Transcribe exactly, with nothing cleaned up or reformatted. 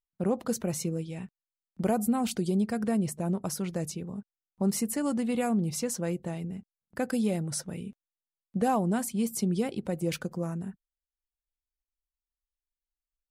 Робко спросила я. Брат знал, что я никогда не стану осуждать его. Он всецело доверял мне все свои тайны, как и я ему свои. Да, у нас есть семья и поддержка клана.